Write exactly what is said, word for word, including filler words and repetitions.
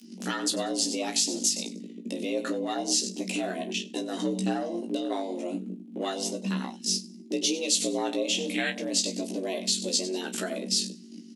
France was the excellency, the vehicle was the carriage, and the Hotel de Londres was the palace. The genius for laudation characteristic of the race was in that phrase.